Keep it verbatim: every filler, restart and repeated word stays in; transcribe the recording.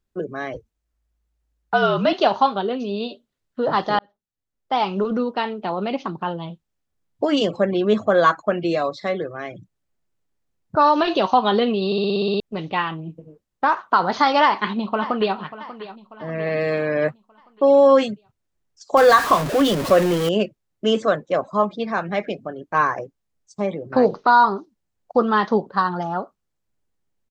หรือไม่เออไม่เกี่ยวข้องกับเรื่องนี้คือโอเคอาจจะแต่งดูดูกันแต่ว่าไม่ได้สำคัญอะไรผู้หญิงคนนี้มีคนรักคนเดียวใช่หรือไม่ก็ไม่เกี่ยวข้องกับเรื่องนี้เหมือนกันก็ตอบว่าใช่ก็ได้อ่ะมีคนละคนเดียวอ่ะเออผู้คนรักของผู้หญิงคนนี้มีส่วนเกี่ยวข้องที่ทำให้ผู้หญิงคนนี้ตายใช่หรือไม่ถูกต้องคุณมาถูกทางแล้ว